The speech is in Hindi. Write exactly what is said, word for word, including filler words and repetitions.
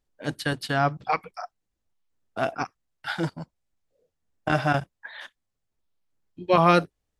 अच्छा अच्छा, आप आप आ, आ, हाँ हाँ, बहुत